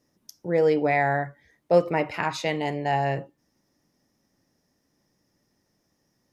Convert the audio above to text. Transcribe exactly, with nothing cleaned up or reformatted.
really where both my passion and the